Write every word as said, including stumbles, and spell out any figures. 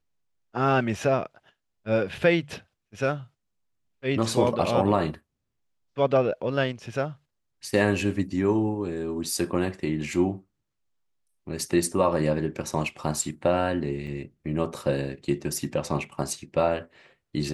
Ah, mais ça. euh, Fate, c'est ça? Fate Non, Sword Sword Art Art, Online. Sword Art Online, c'est ça? C'est un jeu vidéo euh, où ils se connectent et ils jouent. Ouais, c'était l'histoire, il y avait le personnage principal et une autre euh, qui était aussi personnage principal. Ils